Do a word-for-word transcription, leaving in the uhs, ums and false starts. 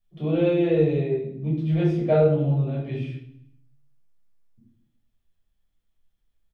Cultura é muito diversificada no mundo, né, bicho?